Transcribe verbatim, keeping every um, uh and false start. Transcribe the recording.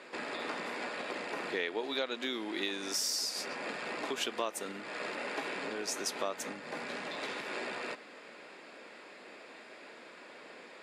Okay, what we gotta do is push a button. There's this button.